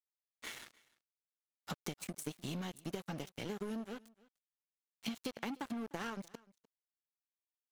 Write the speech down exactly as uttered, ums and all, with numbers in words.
Ob der Typ sich jemals wieder von der Stelle rühren wird? Er steht einfach nur da und